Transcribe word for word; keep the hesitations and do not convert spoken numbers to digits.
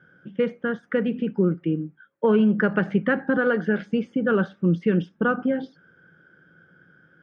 Festes que dificultin o incapacitat per a l'exercici de les funcions pròpies